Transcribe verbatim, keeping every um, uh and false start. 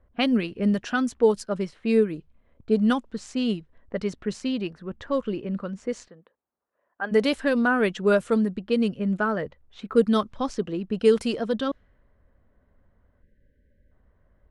Henry, in the transports of his fury, did not perceive that his proceedings were totally inconsistent, and that if her marriage were from the beginning invalid, she could not possibly be guilty of adultery.